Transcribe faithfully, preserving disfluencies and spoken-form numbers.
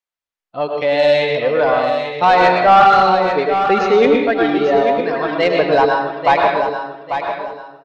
Ok, hiểu rồi. Thôi em có việc tí xíu, có gì khi nào anh em mình làm vài cái vài cái